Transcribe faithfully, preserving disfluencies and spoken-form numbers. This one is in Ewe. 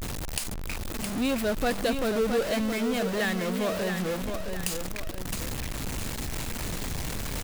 Wuieve ƒe teƒeɖoɖo ene nye blaene vɔ eve.